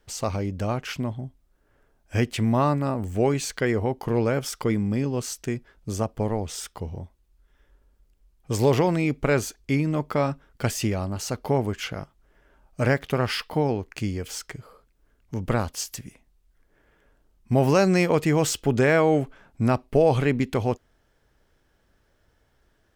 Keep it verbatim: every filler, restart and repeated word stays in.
Сагайдачного, гетьмана войска його королевської милости Запорозького, зложений през інока Касьяна Саковича, ректора школ київських, в братстві, мовлений от його спудеов на погребі того